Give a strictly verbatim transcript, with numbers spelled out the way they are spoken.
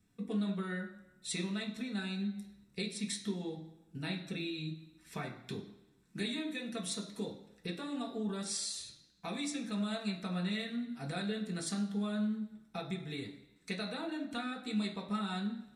Phone number zero nine three nine, eight six two, nine three five two. Gayon kang kabsat ko, ito nga oras, awisan ka man ng tamanen, adalan tinasantuan, a Biblia. Kitadalan ta ti may papaan,